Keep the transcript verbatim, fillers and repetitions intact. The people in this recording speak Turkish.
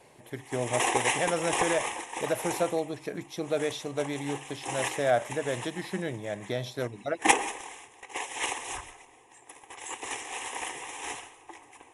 Türkiye olması gerekiyor. En azından şöyle ya da fırsat oldukça üç yılda beş yılda bir yurt dışına seyahati de bence düşünün yani gençler olarak.